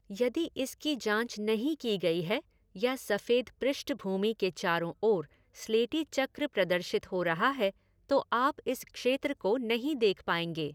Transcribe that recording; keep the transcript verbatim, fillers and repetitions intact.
यदि इसकी जाँच नहीं की गई है या सफेद पृष्ठभूमि के चारों ओर स्लेटी चक्र प्रदर्शित हो रहा है, तो आप इस क्षेत्र को नहीं देख पाएंगे।